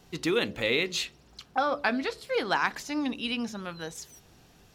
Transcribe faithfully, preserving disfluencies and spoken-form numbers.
What you doing, Paige? Oh, I'm just relaxing and eating some of this